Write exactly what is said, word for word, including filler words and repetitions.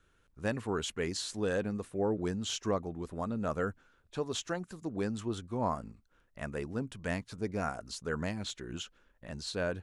Then for a space Sled and the four winds struggled with one another, till the strength of the winds was gone, and they limped back to the gods, their masters, and said,